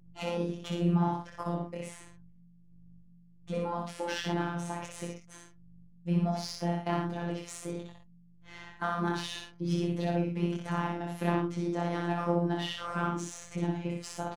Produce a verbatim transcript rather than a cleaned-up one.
Hej klimatkompis. Klimatforskarna har sagt sitt. Vi måste ändra livsstil. Annars gidrar vi big time med framtida generationers chans till en hyfsad